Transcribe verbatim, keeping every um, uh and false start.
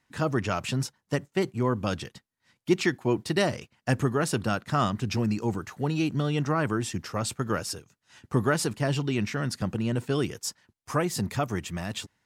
coverage options that fit your budget. Get your quote today at Progressive dot com to join the over twenty-eight million drivers who trust Progressive. Progressive Casualty Insurance Company and Affiliates. Price and coverage match.